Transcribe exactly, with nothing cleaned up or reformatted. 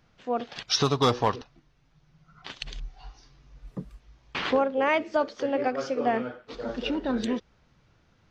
Форт. Что такое форт? Fortnite, собственно, как всегда. Почему там звук?